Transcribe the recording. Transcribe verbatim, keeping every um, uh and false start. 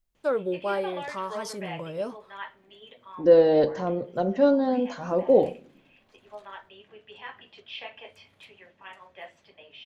sol 모바일 다 하시는 거예요? 네, 단, 남편은 다 하고